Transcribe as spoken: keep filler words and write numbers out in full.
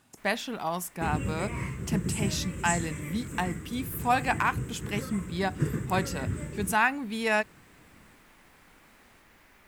Special-Ausgabe Temptation Island V I P Folge acht besprechen wir heute. Ich würde sagen, wir